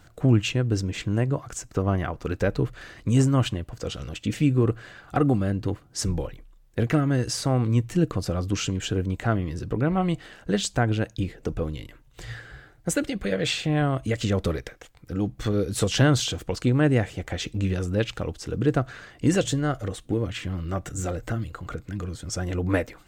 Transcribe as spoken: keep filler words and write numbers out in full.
kulcie bezmyślnego akceptowania autorytetów, nieznośnej powtarzalności figur, argumentów, symboli. Reklamy są nie tylko coraz dłuższymi przerywnikami między programami, lecz także ich dopełnieniem. Następnie pojawia się jakiś autorytet lub, co częstsze w polskich mediach, jakaś gwiazdeczka lub celebryta i zaczyna rozpływać się nad zaletami konkretnego rozwiązania lub medium.